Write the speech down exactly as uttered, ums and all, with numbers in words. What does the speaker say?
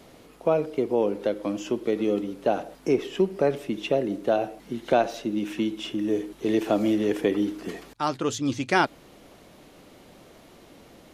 qualche volta con superiorità e superficialità i casi difficili e le famiglie ferite. Altro significato.